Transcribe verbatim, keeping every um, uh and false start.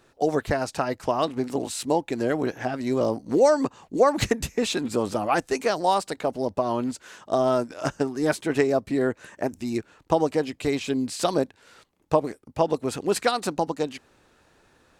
overcast high clouds, maybe a little smoke in there would have you uh, warm warm conditions those are. I think I lost a couple of pounds uh, yesterday up here at the Public Education Summit. Public, public Wisconsin Public Education